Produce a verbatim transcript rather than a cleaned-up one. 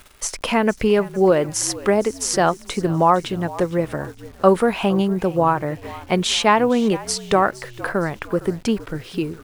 A canopy of wood spread itself to the margin of the river, overhanging the water and shadowing its dark current with a deeper hue.